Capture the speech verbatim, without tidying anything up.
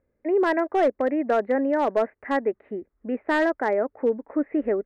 ପ୍ରାଣୀମାନଙ୍କ ଏପରି ଦୟନୀୟ ଅବସ୍ଥା ଦେଖି ବିଶାଳକାୟ ଖୁବ୍ ଖୁସି ହେଉ